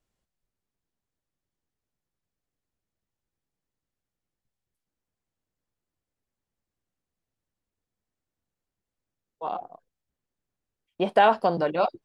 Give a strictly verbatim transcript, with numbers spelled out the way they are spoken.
Wow. ¿Y estabas con dolor?